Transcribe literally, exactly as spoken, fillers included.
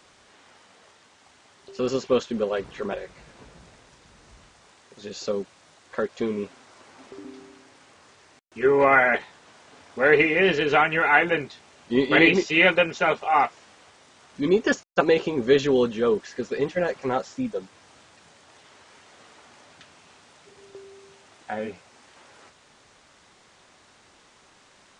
So this is supposed to be like dramatic. It's just so cartoony. You are... Where he is is on your island. You, where you, he sealed himself off. You need to stop making visual jokes, because the internet cannot see them. I...